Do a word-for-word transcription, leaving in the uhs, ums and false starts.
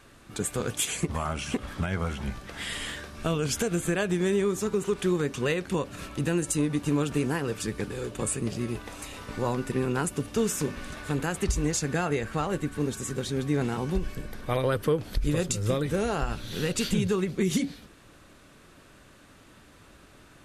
Častoći. Važno, najvažnije. Ali šta da se radi, meni je u svakom slučaju uvek lepo i danas će mi biti možda i najlepše kada je ovaj poslednji živi u ovom terminu nastup. Tu su fantastični Neša Galija. Hvala ti puno što si došli, imaš divan album. Hvala lepo. I večiti, da, večiti idoli i